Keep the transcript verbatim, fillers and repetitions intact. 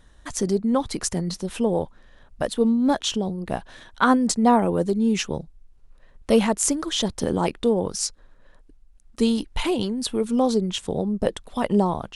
The ladder did not extend to the floor, but were much longer and narrower than usual. They had single shutter-like doors. The panes were of lozenge form, but quite large.